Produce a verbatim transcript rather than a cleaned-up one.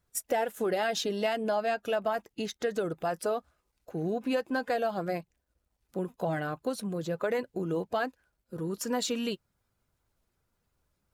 रस्त्यार फुडें आशिल्ल्या नव्या क्लबांत इश्ट जोडपाचो खूब यत्न केलो हांवें, पूण कोणाकूच म्हजेकडेन उलोवपांत रूच नाशिल्ली.